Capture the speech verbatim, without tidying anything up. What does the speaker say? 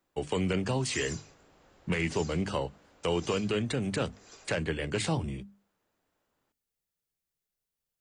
风灯高悬，每座门口都端端正正站着两个少女。